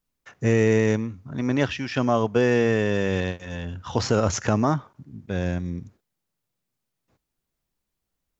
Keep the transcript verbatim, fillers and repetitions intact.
אני מניח שיהיו שם הרבה חוסר הסכמה